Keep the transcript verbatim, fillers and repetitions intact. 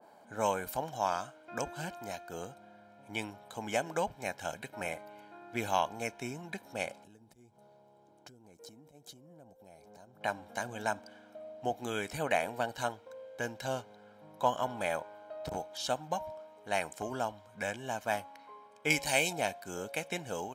rồi phóng hỏa đốt hết nhà cửa, nhưng không dám đốt nhà thờ Đức Mẹ vì họ nghe tiếng Đức Mẹ linh thiêng. Trưa ngày chín tháng chín năm một nghìn tám trăm tám mươi lăm, một người theo đảng Văn Thân tên Thơ, con ông Mẹo thuộc xóm Bốc, làng Phú Long đến La Vang. Y thấy nhà cửa các tín hữu